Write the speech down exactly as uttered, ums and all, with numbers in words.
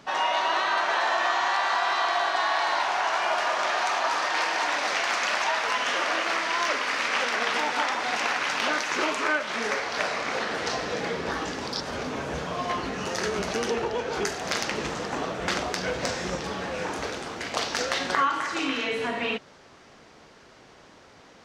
The past two years have been